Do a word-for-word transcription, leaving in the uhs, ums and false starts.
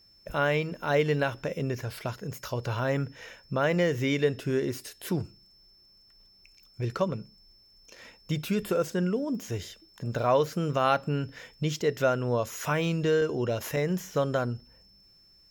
Ein Eile nach beendeter Schlacht ins traute Heim, meine Seelentür ist zu. Willkommen. Die Tür zu öffnen lohnt sich, denn draußen warten nicht etwa nur Feinde oder Fans, sondern